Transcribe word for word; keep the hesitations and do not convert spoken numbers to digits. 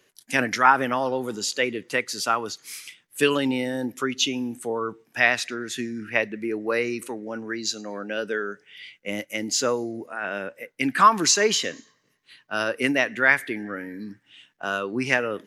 kind of driving all over the state of Texas. I was filling in, preaching for pastors who had to be away for one reason or another. And, and so uh, in conversation uh, in that drafting room, uh, we had a